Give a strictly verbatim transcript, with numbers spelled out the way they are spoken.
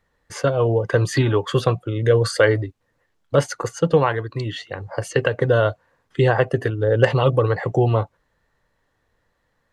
وتمثيله خصوصا في الجو الصعيدي. بس قصته ما عجبتنيش، يعني حسيتها كده فيها حتة اللي احنا أكبر من حكومة.